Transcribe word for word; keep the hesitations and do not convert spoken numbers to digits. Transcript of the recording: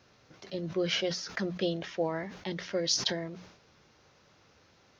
in Bush's campaign for and first term.